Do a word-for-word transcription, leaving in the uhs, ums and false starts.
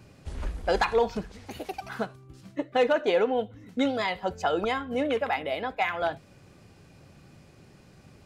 tự tập luôn. Hơi khó chịu đúng không? Nhưng mà thật sự nhá, nếu như các bạn để nó cao lên